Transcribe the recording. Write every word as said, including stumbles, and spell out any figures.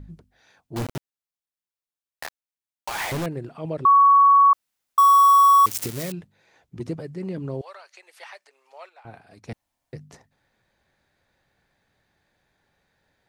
واحيانا القمر اكتمال بتبقى الدنيا منوره كأن في حد مولع كاسات.